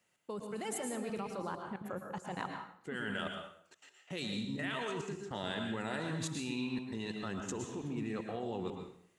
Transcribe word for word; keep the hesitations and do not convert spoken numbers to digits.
both for this, and then we can also laugh at him for S N L. Fair enough. Hey, now is the time when I am seeing in, on social media all over the